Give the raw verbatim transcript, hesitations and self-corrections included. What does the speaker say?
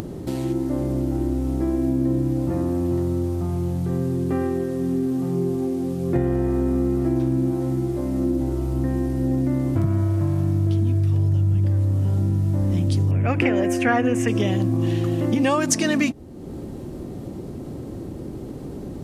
Okay, let's try this again. You know it's going to be